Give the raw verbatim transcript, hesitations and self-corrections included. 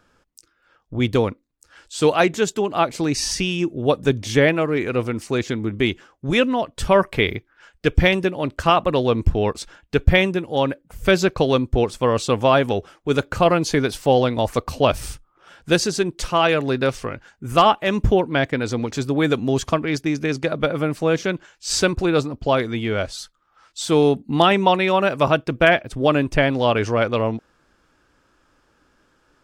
We don't. So I just don't actually see what the generator of inflation would be. We're not Turkey, dependent on capital imports, dependent on physical imports for our survival, with a currency that's falling off a cliff. This is entirely different. That import mechanism, which is the way that most countries these days get a bit of inflation, simply doesn't apply to the U S. So my money on it, if I had to bet, it's one in ten Larry's right there.